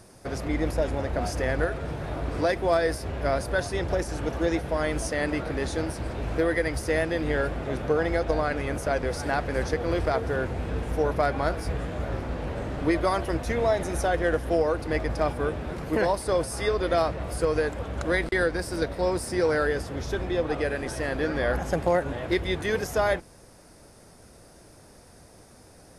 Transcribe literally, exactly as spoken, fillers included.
This medium-sized one that comes standard. Likewise, uh, especially in places with really fine sandy conditions, they were getting sand in here. It was burning out the line on the inside. They were snapping their chicken loop after four or five months. We've gone from two lines inside here to four to make it tougher. We've also sealed it up so that right here, this is a closed seal area, so we shouldn't be able to get any sand in there. That's important. If you do decide